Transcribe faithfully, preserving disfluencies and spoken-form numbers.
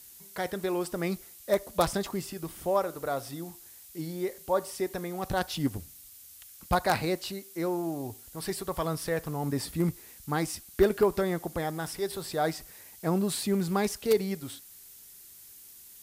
Caetano Veloso também é bastante conhecido fora do Brasil e pode ser também um atrativo. Pacarrete, eu não sei se eu estou falando certo o nome desse filme, mas pelo que eu tenho acompanhado nas redes sociais, é um dos filmes mais queridos